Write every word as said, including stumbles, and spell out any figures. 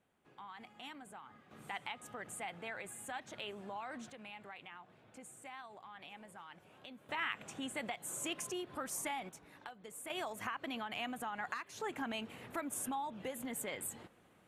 on Amazon. That expert said there is such a large demand right now to sell on Amazon. In fact, he said that sixty percent of the sales happening on Amazon are actually coming from small businesses.